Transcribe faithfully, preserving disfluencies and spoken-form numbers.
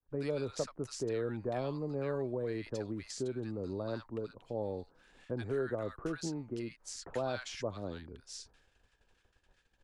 They led us up the stair and down the narrow way till we stood in the lamplit hall and heard our prison gates clash behind us.